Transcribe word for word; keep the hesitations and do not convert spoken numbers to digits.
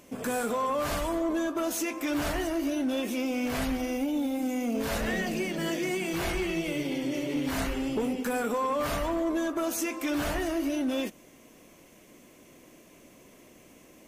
करोड़ों में बस एक मैं ही नहीं, मैं ही नहीं, उन करोड़ों में बस एक मैं ही नहीं।